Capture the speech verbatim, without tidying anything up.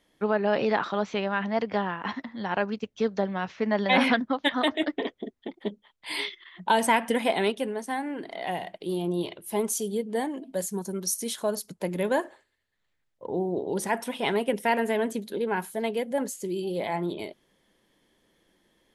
ربع اللي هو ايه، لا خلاص يا جماعة هنرجع لعربية الكبدة المعفنة اللي نعرفها. اه ساعات تروحي اماكن مثلا آه، يعني فانسي جدا بس ما تنبسطيش خالص بالتجربة. و- وساعات تروحي اماكن فعلا زي ما انتي بتقولي معفنة جدا بس تبقي يعني